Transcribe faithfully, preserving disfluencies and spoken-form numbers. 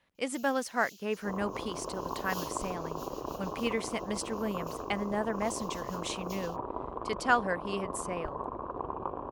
Isabella's heart gave her no peace till the time of sailing, when Peter sent Mister Williams and another messenger whom she knew to tell her he had sailed.